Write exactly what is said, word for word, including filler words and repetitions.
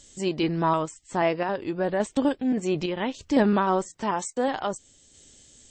Sie den Mauszeiger über das Drücken Sie die rechte Maustaste aus.